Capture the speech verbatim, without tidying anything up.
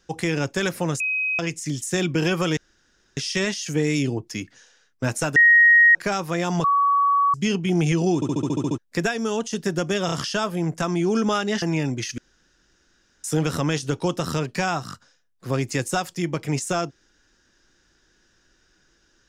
בוקר הטלפון הסלולרי צלצל ברבע לשש והעיר אותי. מהצד הקו היה מסביר במהירות. כדאי מאוד שתדבר עכשיו עם תמי אולמן, יש עניין בשביל. עשרים וחמש דקות אחר כך כבר התייצבתי בכניסה